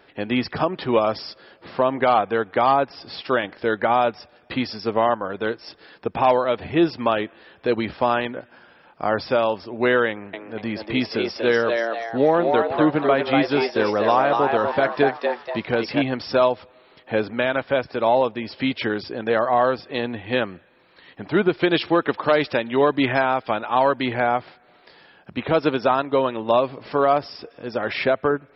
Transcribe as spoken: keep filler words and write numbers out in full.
And these come to us from God. They're God's strength. They're God's pieces of armor. It's the power of His might that we find ourselves wearing these pieces. They're worn, they're proven by Jesus, they're reliable, they're effective, because He Himself has manifested all of these features, and they are ours in Him. And through the finished work of Christ on your behalf, on our behalf, because of His ongoing love for us as our shepherd,